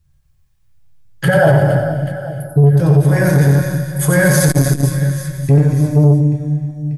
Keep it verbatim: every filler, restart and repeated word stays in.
Cara, então foi, assim- foi assim. Eu